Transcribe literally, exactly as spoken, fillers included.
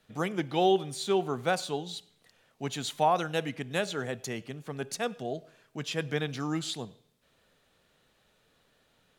Bring the gold and silver vessels which his father Nebuchadnezzar had taken from the temple which had been in Jerusalem.